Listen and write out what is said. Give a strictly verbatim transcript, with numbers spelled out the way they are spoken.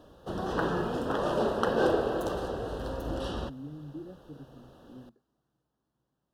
Vidas de reconocimiento.